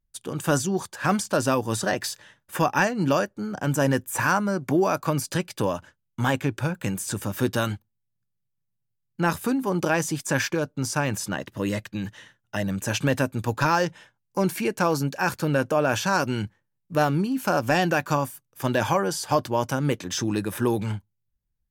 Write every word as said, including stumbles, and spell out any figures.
und versucht, Hamstersaurus Rex vor allen Leuten an seine zahme Boa Constrictor, Michael Perkins, zu verfüttern. Nach fünfunddreißig zerstörten Science-Night-Projekten, einem zerschmetterten Pokal und viertausendachthundert Dollar Schaden war Mifa Vanderkoff von der Horace Hotwater Mittelschule geflogen.